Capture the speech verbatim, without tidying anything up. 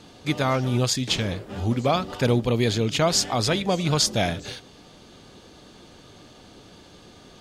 Digitální nosiče, hudba, kterou prověřil čas a zajímaví hosté.